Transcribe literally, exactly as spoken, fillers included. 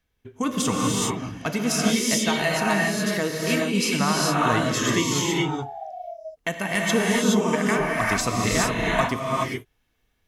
hovedpersonen. Og det vil sige, at der er sådan skrevet ind i scenariet, eller i systemet, at der er to hovedpersoner hver gang, og det er sådan, det er. Og det